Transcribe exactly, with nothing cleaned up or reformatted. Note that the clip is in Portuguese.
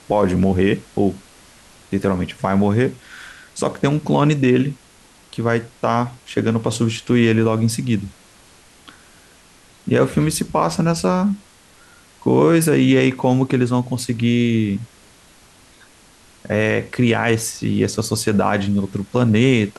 pode morrer, ou literalmente vai morrer, só que tem um clone dele que vai estar tá chegando para substituir ele logo em seguida. E aí o filme se passa nessa coisa, e aí como que eles vão conseguir é, criar esse, essa sociedade em outro planeta,